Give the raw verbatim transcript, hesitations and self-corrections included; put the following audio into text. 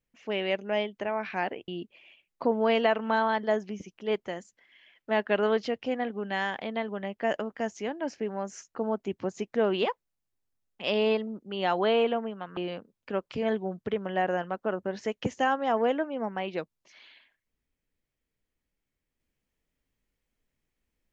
fue verlo a él trabajar y cómo él armaba las bicicletas. Me acuerdo mucho que en alguna, en alguna oca- ocasión nos fuimos como tipo ciclovía. Él, mi abuelo, mi mamá, y creo que algún primo, la verdad no me acuerdo, pero sé que estaba mi abuelo, mi mamá y yo.